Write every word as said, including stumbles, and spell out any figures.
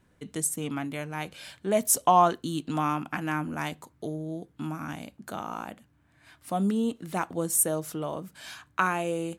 the same, and they're like, let's all eat, Mom. And I'm like, oh my God. For me, that was self-love. I